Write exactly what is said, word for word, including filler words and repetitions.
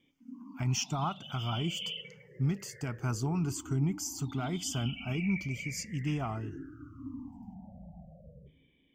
Ein Staat erreicht mit der Person des Königs zugleich sein eigentliches Ideal.